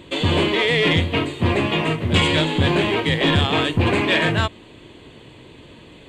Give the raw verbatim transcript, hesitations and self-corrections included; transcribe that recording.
እስከምንገናኝ ደህና